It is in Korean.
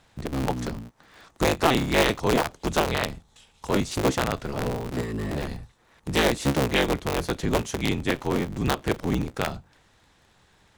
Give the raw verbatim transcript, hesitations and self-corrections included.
대부분 먹죠. 그러니까 이게 거의 압구정에 거의 신도시 하나 들어가요. 오, 네네. 네. 이제 신통계획을 통해서 재건축이 이제 거의 눈앞에 보이니까